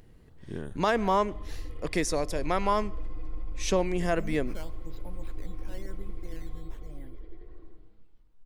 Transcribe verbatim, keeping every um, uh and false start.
Yeah. My mom, okay, so I'll tell you. My mom showed me how to be a. Was almost entirely buried in sand.